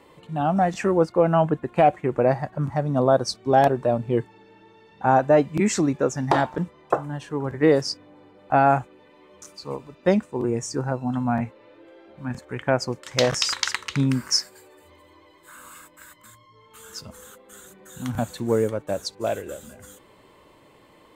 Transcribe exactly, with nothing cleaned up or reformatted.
Okay, now I'm not sure what's going on with the cap here, but I ha I'm having a lot of splatter down here. Uh, that usually doesn't happen. I'm not sure what it is. Uh, so, but thankfully, I still have one of my my spray castle test pinks. So I don't have to worry about that splatter down there.